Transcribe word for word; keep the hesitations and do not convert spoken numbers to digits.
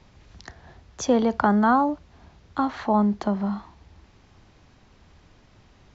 телеканал афонтово